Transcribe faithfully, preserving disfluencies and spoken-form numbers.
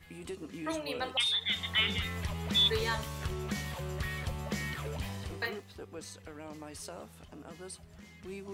you didn't use พรุ่งนี้มันวันอะไรนะหรือยัง A group that was around myself and others, we would